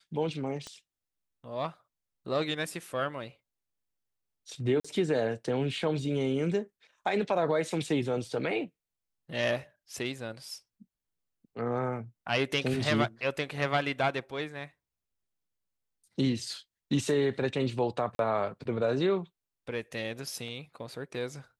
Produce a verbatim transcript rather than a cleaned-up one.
Bom demais. Ó, logo nessa forma aí. Se Deus quiser, tem um chãozinho ainda. Aí no Paraguai são seis anos também? É, seis anos. Ah, Aí eu tenho que, reva- entendi. eu tenho que revalidar depois, né? Isso. E você pretende voltar para o Brasil? Pretendo, sim, com certeza.